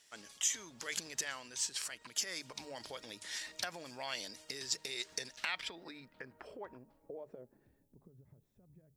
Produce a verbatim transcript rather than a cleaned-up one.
To Breaking It Down, this is Frank McKay, but more importantly, Evelyn Ryan is a, an absolutely important author because of her subject.